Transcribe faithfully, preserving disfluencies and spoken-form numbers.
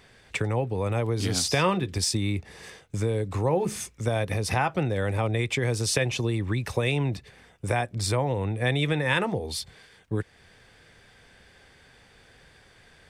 Chernobyl. And I was yes. astounded to see the growth that has happened there and how nature has essentially reclaimed that zone, and even animals were